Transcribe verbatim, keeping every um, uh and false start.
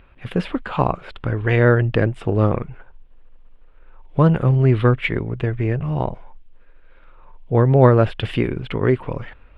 If this were caused by rare and dense alone, one only virtue would there be in all, or more or less diffused or equally.